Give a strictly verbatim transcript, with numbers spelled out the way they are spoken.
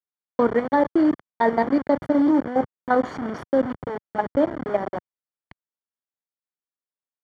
Horregatik, aldarrikatzen dugu kausa historiko baten beharra.